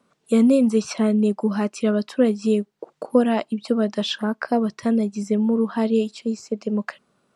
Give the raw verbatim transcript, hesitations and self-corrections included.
Yanenze cyane guhatira abaturage gukora ibyo badashaka batanagizemo uruhare icyo yise demokarasi.